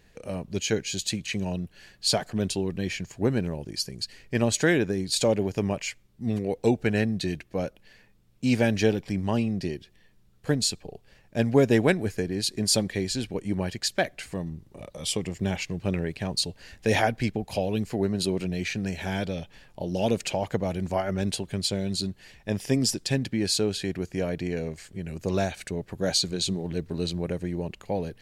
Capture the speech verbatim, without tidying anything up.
uh, the church's teaching on sacramental ordination for women and all these things. In Australia, they started with a much more open-ended but evangelically minded principle. And where they went with it is, in some cases, what you might expect from a sort of national plenary council. They had people calling for women's ordination. They had a, a lot of talk about environmental concerns and, and things that tend to be associated with the idea of, you know, the left or progressivism or liberalism, whatever you want to call it.